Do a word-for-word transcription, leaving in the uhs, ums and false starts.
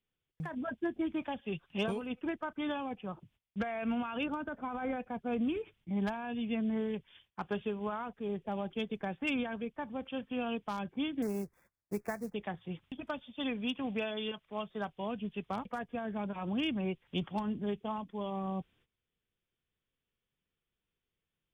Quatre voitures qui étaient cassées. Et on voulait tous les papiers de la voiture. Ben, mon mari rentre à travailler à quatre heures trente. Et là, il vient me apercevoir que sa voiture était cassée. Il y avait quatre voitures sur le parking et les quatre étaient cassées. Je ne sais pas si c'est le vitre ou bien il a forcé la porte, je ne sais pas. Il est parti à la gendarmerie, mais il prend le temps pour...